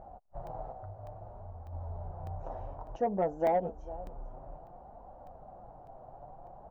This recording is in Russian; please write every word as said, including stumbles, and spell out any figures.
Че базарить?